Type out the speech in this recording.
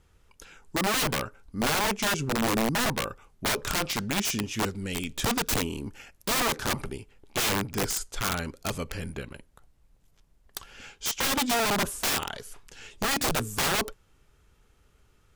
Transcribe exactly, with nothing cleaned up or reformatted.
Remember, managers will remember what contributions you have made to the team and the company during this time of a pandemic. Strategy number five, you need to develop